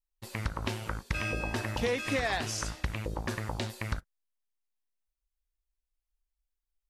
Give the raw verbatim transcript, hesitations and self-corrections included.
Capecast.